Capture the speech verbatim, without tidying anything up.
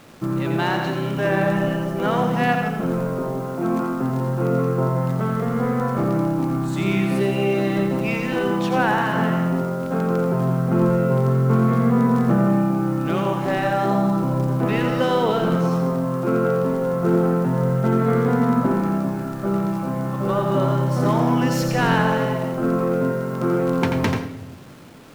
Imagine there's no heaven. It's easy if you try. No hell below us, above us only sky.